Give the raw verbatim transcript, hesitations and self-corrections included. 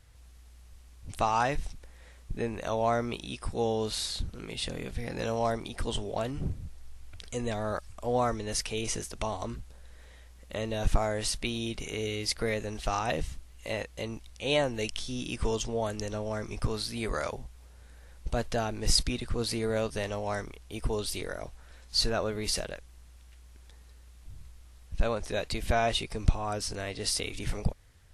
five, then alarm equals, let me show you over here, then alarm equals one, and our alarm in this case is the bomb, and uh, fire speed is greater than five, and, and, and the key equals one, then alarm equals zero. But um, if speed equals zero, then alarm equals zero. So that would reset it. If I went through that too fast, you can pause, and I just saved you from going.